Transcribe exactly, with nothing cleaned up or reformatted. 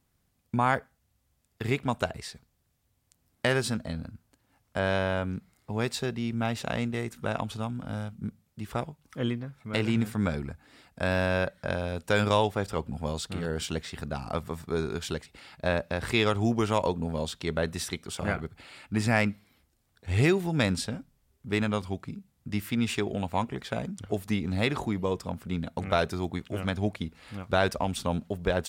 Maar Rick Matthijssen, Alison Ennen, um, hoe heet ze die meisje einddeed bij Amsterdam, uh, die vrouw? Eline Vermeulen. Eline Vermeulen. Uh, uh, Teun Roof heeft er ook nog wel eens een keer ja. selectie gedaan. Of, of, uh, selectie. Uh, uh, Gerard Hoeber zal ook nog wel eens een keer bij het district of zo ja. hebben. Er zijn heel veel mensen binnen dat hockey die financieel onafhankelijk zijn. Ja. Of die een hele goede boterham verdienen. Ook ja. buiten het hockey. Of ja. met hockey. Ja. Buiten Amsterdam of buiten